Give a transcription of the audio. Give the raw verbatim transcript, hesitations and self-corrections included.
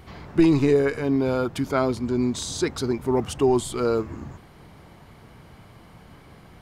Being here in uh, two thousand six, I think, for Rob Storr's uh,